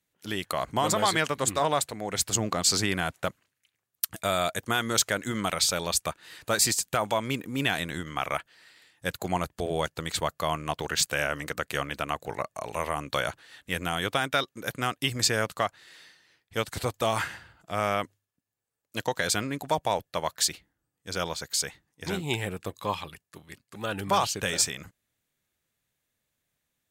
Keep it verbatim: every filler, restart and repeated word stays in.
liikaa. Mä oon no, samaa mieltä tuosta mm. alastomuudesta sun kanssa siinä, että että mä en myöskään ymmärrä sellaista, tai siis tää on vaan min, minä en ymmärrä, että kun monet puhuu, että miksi vaikka on naturisteja ja minkä takia on niitä nakurarantoja, niin että nämä on jotain, että nämä on ihmisiä, jotka, jotka tota, ää, ne kokee sen niin kuin vapauttavaksi ja sellaiseksi. Ja sen mihin heidät on kahlittu vittu? Mä en ymmärrä vaatteisiin. Sitä.